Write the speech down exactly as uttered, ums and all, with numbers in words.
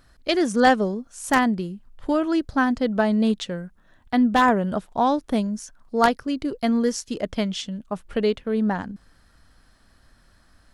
It is level, sandy, poorly planted by nature, and barren of all things likely to enlist the attention of predatory man.